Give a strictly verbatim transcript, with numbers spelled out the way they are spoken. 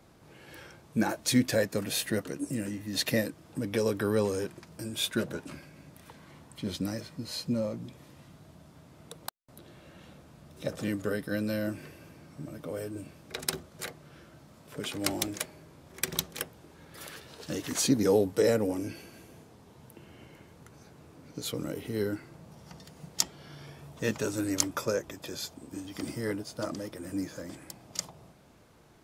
Not too tight though to strip it. You know, you just can't Magilla Gorilla it and strip it. Just nice and snug. Got the new breaker in there. I'm going to go ahead and push them on. Now you can see the old bad one. This one right here. It doesn't even click. It just, as you can hear it, it's not making anything.